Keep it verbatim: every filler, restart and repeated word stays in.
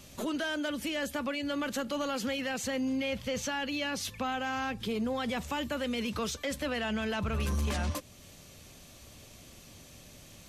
Junta de Andalucía está poniendo en marcha todas las medidas necesarias para que no haya falta de médicos este verano en la provincia.